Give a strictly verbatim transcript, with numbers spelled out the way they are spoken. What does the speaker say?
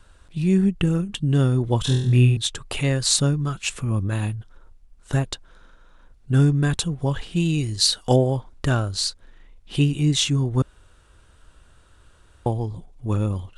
You don't know what it means to care so much for a man that, no matter what he is or does, he is your whole world.